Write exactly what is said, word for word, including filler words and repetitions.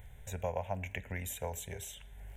is above one hundred degrees Celsius.